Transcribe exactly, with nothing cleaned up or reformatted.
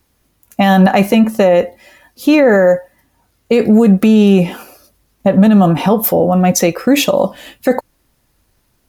And I think that here it would be, at minimum, helpful, one might say crucial, for